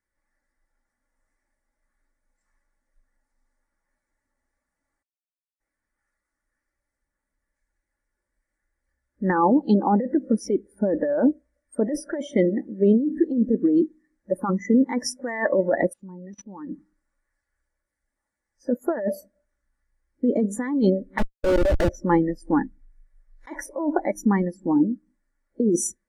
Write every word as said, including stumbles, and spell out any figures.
Now, in order to proceed further, for this question, we need to integrate the function x squared over x minus one. So first, we examine x over x minus one. X over x minus one is